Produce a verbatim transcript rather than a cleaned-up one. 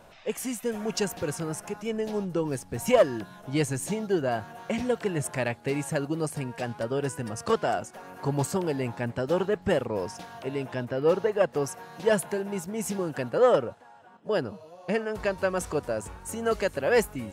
Existen muchas personas que tienen un don especial, y ese sin duda es lo que les caracteriza a algunos encantadores de mascotas, como son el encantador de perros, el encantador de gatos y hasta el mismísimo encantador. Bueno, él no encanta mascotas, sino que a travestis.